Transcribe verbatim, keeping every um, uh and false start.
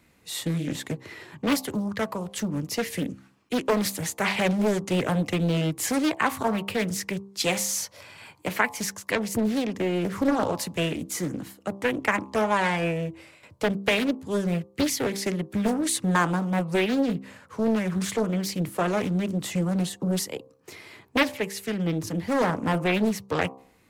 Sydjyske. Næste uge, der går turen til Fyn. I onsdags, der handlede det om den tidlige afroamerikanske jazz. Ja, faktisk skal vi sådan helt øh, hundrede år tilbage i tiden. Og dengang, der var øh, den banebrydende, biseksuelle blues mama Ma Rainey, hun, øh, hun slog nemlig sine folder i nitten tyvernes U S A. Netflix-filmen, som hedder Ma Rainey's Black